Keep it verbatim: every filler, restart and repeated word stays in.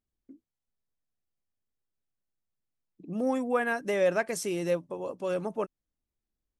Muy buena, de verdad que sí. de- po- podemos poner